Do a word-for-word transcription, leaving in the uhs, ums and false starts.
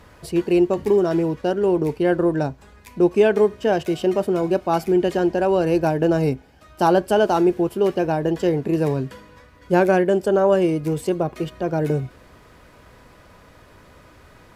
ही train पकडून आम्ही उतरलो डोकयार्ड रोडला। डोकयार्ड रोडच्या स्टेशनपासून अवघ्या पाच मिनिटाच्या अंतरावर हे गार्डन आहे। चालत चालत आम्ही पोचलो त्या गार्डनच्या एंट्रीजवळ। ह्या गार्डनचं नाव आहे जोसेफ बाप्टिस्टा गार्डन।